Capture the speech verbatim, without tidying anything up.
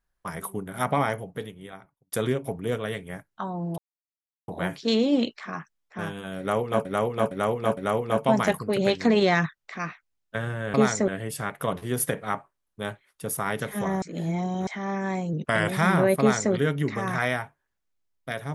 หมายคุณนะอ่ะเป้าหมายผมเป็นอย่างนี้ละผมจะเลือกผมเลือกแล้วอย่างเงี้ยอ๋อถูกไหมโอเคค่ะเออค่ะแล้วแล้ก็วแล้วแล้ก็วแล้วแล้วแล้วแล้วเป้าหมายก็ควรจะคุยให้คุณจะเป็นเคลียร์ค่ะอ่าฝรั่งที่สุดนะให้ชัดก่อนที่จะสเต็ปอัพนะจะซ้ายจะขใช่วาใช่แต่อันนี้ถ้าเห็นด้วยฝรั่งที่สุดเลือกอยู่เมืองค่ะ ไทยอ่ะแต่ถ้า